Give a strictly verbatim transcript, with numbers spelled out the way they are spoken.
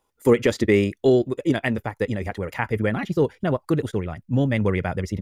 for it just to be all, you know, and the fact that, you know, you had to wear a cap everywhere. And I actually thought, you know what, good little storyline. More men worry about their receding